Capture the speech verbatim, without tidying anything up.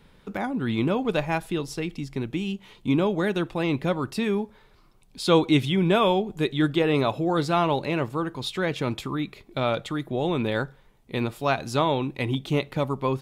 the boundary. You know where the half-field safety is going to be. You know where they're playing cover two. So if you know that you're getting a horizontal and a vertical stretch on Tariq, uh, Tariq Woolen there in the flat zone, and he can't cover both